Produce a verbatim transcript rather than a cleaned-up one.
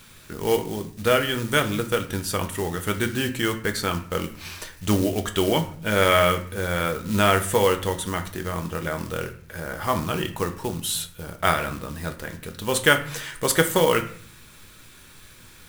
Och, och där är ju en väldigt, väldigt intressant fråga, för det dyker ju upp exempel då och då eh, eh, när företag som är aktiva i andra länder eh, hamnar i korruptionsärenden helt enkelt. Vad ska, vad ska för